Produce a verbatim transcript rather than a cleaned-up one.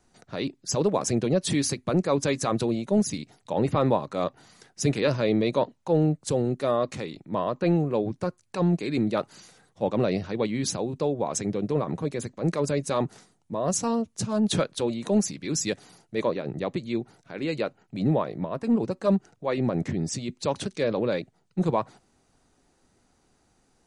喺首都華盛頓一處食品救濟站做義工時講呢番話㗎。星期一係美國公眾假期馬丁路德金紀念日，賀錦麗喺位於首都華盛頓東南區嘅食品救濟站馬莎餐桌做義工時表示啊，美國人有必要喺呢一日緬懷馬丁路德金為民權事業作出嘅努力。咁佢話